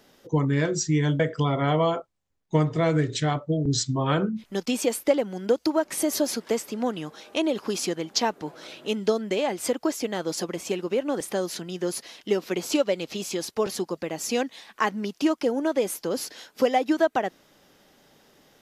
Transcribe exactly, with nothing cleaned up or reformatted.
con él si él declaraba contra de Chapo Guzmán. Noticias Telemundo tuvo acceso a su testimonio en el juicio del Chapo, en donde, al ser cuestionado sobre si el gobierno de Estados Unidos le ofreció beneficios por su cooperación, admitió que uno de estos fue la ayuda para